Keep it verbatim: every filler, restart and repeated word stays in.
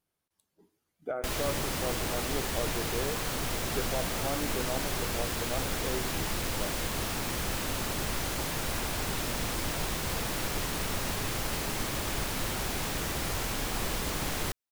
در چارت سازمانی کاژب دپارتمانی به نام دپارتمان A وجود دارد.